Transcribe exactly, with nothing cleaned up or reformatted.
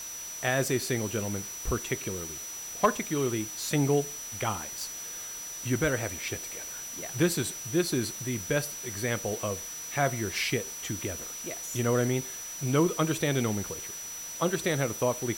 as a single gentleman, particularly, particularly single guys, you better have your shit together. Yeah. This is this is the best example of have your shit together. Yes. You know what I mean? Know, understand the nomenclature. Understand how to thoughtfully